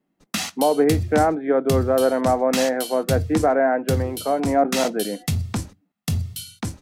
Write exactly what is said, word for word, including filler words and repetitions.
ما به هیچ رمز یا دور زدن موانع حفاظتی برای انجام این کار نیاز نداریم.